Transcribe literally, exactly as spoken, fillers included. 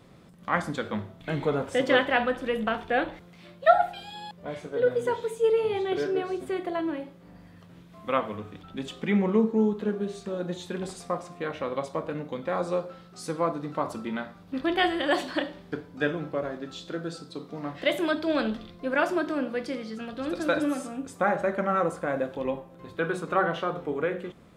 Hai să încercăm. Încă o dată. Trece la treabă, îți urez baftă. Luffy! Hai să vedem. Luffy s-a pus sirena și ne uită, se uită la noi. Bravo, Luffy. Deci primul lucru trebuie să, deci trebuie să se facă să fie așa, de la spate nu contează, să se vadă din față bine. Nu contează de la spate. De lung părai, deci trebuie să ți-o pun așa. Trebuie să mă tund. Eu vreau să mă tund, vă ce zice, să mă tund, să nu mă tund. Stai, stai că n-a arăs caia de acolo. Deci trebuie să trag așa după ureche.